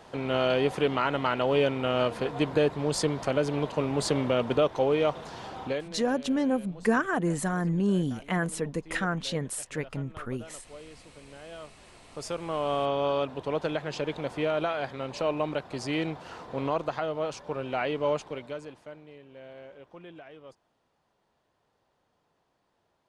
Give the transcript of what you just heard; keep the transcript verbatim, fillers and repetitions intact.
يفرق معانا معنويا، دي بداية موسم فلازم ندخل الموسم بداية قوية. Judgment of God is on me, answered the conscience-stricken priest. خسرنا البطولات اللي احنا شاركنا فيها، لا احنا ان شاء الله مركزين، والنهارده حابب اشكر اللعيبه واشكر الجهاز الفني كل اللعيبه.